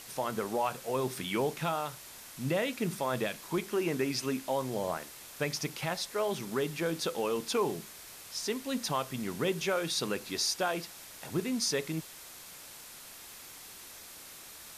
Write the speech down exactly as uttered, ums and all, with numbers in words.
Find the right oil for your car? Now you can find out quickly and easily online thanks to Castrol's Rego to Oil tool. Simply type in your Rego, select your state, and within seconds